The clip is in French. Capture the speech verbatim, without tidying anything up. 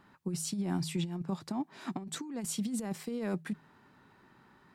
aussi un sujet important. En tout, la Civise a fait plus